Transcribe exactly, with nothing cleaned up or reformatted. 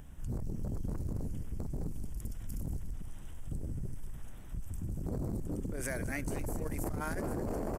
Was that, nineteen forty-five?